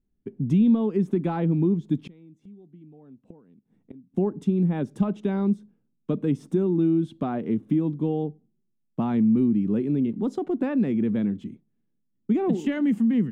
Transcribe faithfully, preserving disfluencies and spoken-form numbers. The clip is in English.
Demo is the guy who moves the chains. He will be more important. And fourteen has touchdowns, but they still lose by a field goal by Moody late in the game. What's up with that negative energy? We got Jeremy from Beaver.